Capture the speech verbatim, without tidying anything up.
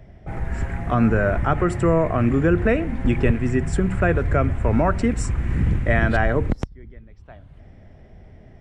on the Apple Store, on Google Play. You can visit swim to fly dot com for more tips, and I hope